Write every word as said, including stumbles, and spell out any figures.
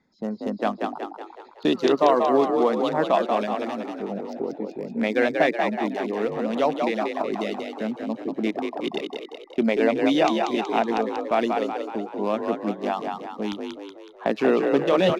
先先降下来。所以其实高尔夫，我一开始找的教练，教练就跟我说，就是每个人带强不一样，有人可能腰腹力量好一点，有人可能腹部力量好一点，就每个人不一样，所以他这个发力的组合是不一样的，所以还是跟教练学